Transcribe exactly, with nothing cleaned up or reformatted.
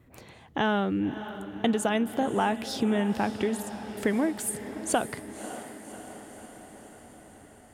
Um, and designs that lack human factors frameworks suck.